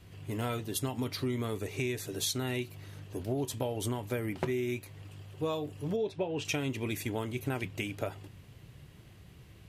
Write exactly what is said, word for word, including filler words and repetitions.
You know, there's not much room over here for the snake. The water bowl's not very big. Well, the water bowl's changeable if you want. You can have it deeper.